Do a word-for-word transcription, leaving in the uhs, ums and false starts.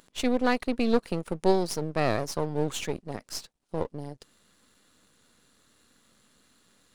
She would likely be looking for bulls and bears on Wall Street next, thought Ned.